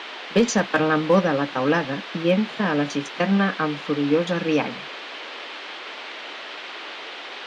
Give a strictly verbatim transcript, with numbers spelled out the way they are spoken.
Vessa per l'embó de la teulada i entra a la cisterna amb sorollosa rialla.